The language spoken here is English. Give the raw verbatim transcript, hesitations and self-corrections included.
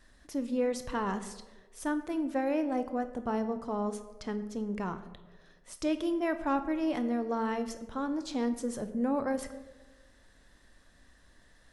Of years past, something very like what the Bible calls tempting God, staking their property and their lives upon the chances of no earthquake.